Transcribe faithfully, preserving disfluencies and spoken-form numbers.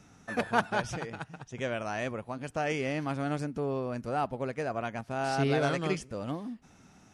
Juanje, sí, sí que es verdad, ¿eh? Porque Juanje está ahí, ¿eh? Más o menos en tu, en tu edad. Poco le queda para alcanzar sí, la edad bueno, de Cristo, ¿no?